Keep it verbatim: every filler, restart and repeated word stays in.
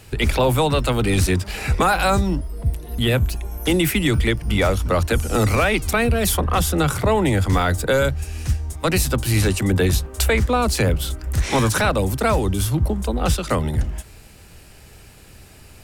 Ik geloof wel dat er wat in zit. Maar um, je hebt in die videoclip die je uitgebracht hebt... een rij, treinreis van Assen naar Groningen gemaakt. Uh, wat is het dan precies dat je met deze twee plaatsen hebt? Want het gaat over trouwen, dus hoe komt dan Assen-Groningen?